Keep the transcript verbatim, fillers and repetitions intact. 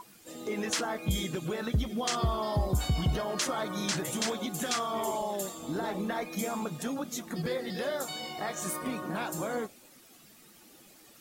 In this life, you either will or you won't. We don't try, you either do or you don't. Like Nike, I'ma do what you can bear it up. Actions speak, not words.